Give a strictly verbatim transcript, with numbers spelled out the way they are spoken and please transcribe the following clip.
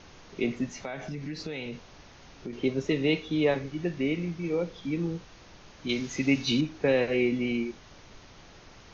ele se disfarça de Bruce Wayne. Porque você vê que a vida dele virou aquilo, e ele se dedica, ele